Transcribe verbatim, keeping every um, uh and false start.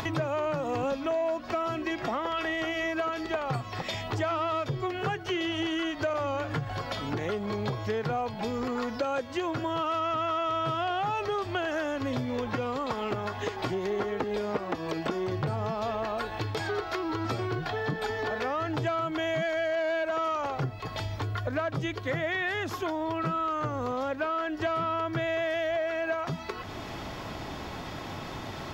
लोकां दी भाणे रांझा चाक मजीदा मैनू ते रब दा जुमान मैं नहीं जाना खेड़ियां दे नाल रांझा मेरा रज के सोना रांझा